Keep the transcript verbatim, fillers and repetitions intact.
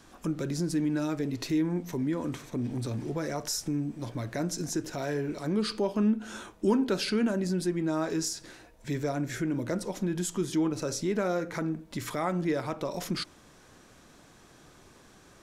Und bei diesem Seminar werden die Themen von mir und von unseren Oberärzten nochmal ganz ins Detail angesprochen. Und das Schöne an diesem Seminar ist, wir, werden, wir führen immer ganz offene Diskussionen. Das heißt, jeder kann die Fragen, die er hat, da offen stellen.